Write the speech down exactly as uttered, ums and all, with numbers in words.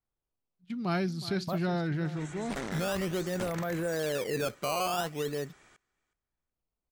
Demais, não sei se tu já, já jogou. Não, não joguei não, mas é, ele é pago, ele é